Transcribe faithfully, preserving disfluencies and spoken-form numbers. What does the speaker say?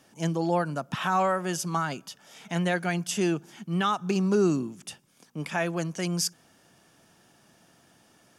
in the Lord and the power of his might. And they're going to not be moved, okay, when things